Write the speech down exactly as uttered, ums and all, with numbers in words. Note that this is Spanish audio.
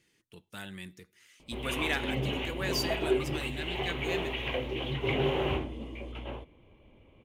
Totalmente. Y pues mira, aquí lo que voy a hacer, la misma dinámica, voy a met